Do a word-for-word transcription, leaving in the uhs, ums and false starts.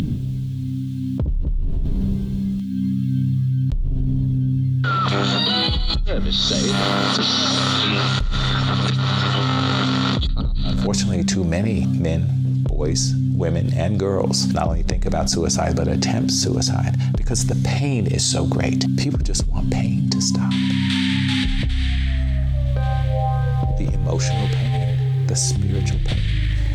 Unfortunately, too many men, boys, women, and girls not only think about suicide, but attempt suicide because the pain is so great. People just want pain to stop. The emotional pain, the spiritual pain,